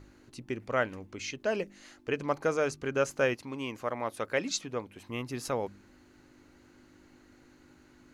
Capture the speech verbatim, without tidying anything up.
Теперь правильно вы посчитали. При этом отказались предоставить мне информацию о количестве домов. То есть меня интересовало.